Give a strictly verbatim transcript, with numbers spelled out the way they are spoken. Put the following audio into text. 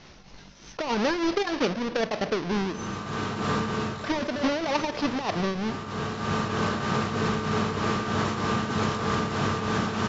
ก่อนหน้านี้ก็ยังเห็นทำตัวปกติดีใครจะไปรู้แล้วว่าเขาคิดแบบนี้